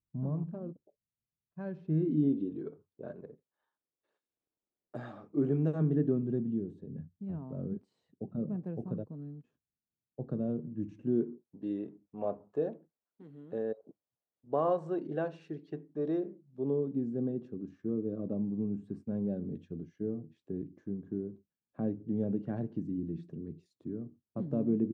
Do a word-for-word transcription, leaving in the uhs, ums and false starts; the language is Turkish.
Tamam. Mantar her şeye iyi geliyor. Yani ölümden bile döndürebiliyor seni. Hatta Ya öyle. hiç O kadar çok o enteresan bir kadar konuymuş. o kadar güçlü bir madde. Hı hı. Ee, Bazı ilaç şirketleri bunu gizlemeye çalışıyor ve adam bunun üstesinden gelmeye çalışıyor. İşte çünkü her dünyadaki herkesi iyileştirmek istiyor. Hı Hatta hı. böyle